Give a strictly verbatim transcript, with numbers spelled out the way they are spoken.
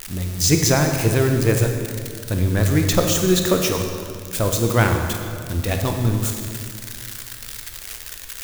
and they zigzagged hither and thither, then whomever he touched with his cudgel fell to the ground and dared not move.